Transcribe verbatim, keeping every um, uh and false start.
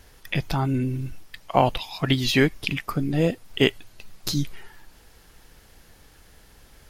est un ordre religieux qu'il connaît et qui